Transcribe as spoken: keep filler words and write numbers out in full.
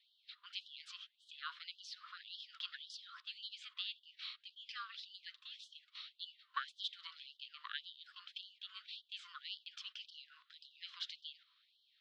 Функции sie helfen in Suchen und genauso auch die Universitäten, die unglaublich innovativ sind in Masterstudienlehrgängen, aber auch in vielen Dingen, die sie neu entwickelt, die Europa, die wir verstehen.